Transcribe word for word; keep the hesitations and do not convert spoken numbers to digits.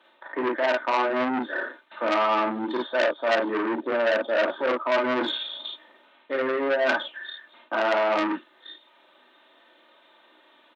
Peter Collins from just outside Eureka at uh, Four Corners area. Um,